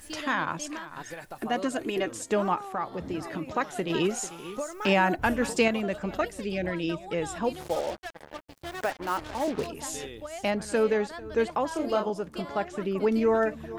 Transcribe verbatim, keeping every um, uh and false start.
task. That doesn't mean it's still not fraught with these complexities, and understanding the complexity underneath is helpful, but not always. And so there's there's also levels of complexity when you're